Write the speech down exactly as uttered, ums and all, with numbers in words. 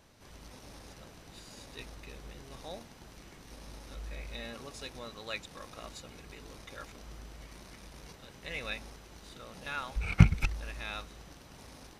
Stick him in the hole. Okay, and it looks like one of the legs broke off, so I'm going to be a little careful. But anyway, so now I'm going to have